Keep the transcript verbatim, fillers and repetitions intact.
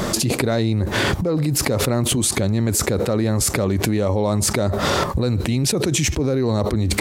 z tých krajín. Belgická, francúzska, nemecká, talianska, Litvia, holandská. Len tým sa totiž podarilo naplniť